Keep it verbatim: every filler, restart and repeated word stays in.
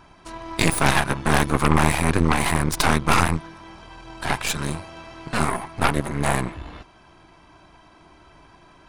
If I had a bag over my head and my hands tied behind... Actually, no, not even then.